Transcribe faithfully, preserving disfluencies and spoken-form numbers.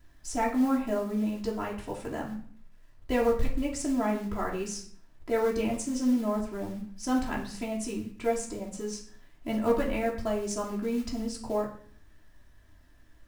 Sagamore Hill remained delightful for them. There were picnics and riding parties. There were dances in the North Room, sometimes fancy dress dances, and open-air plays on the green tennis court.